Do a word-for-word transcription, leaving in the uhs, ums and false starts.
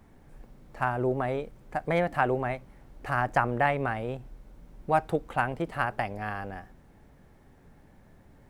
ทารู้ไหมไม่ใช่ทารู้ไหมทาจำได้ไหมว่าทุกครั้งที่ทาแต่งงานอ่ะ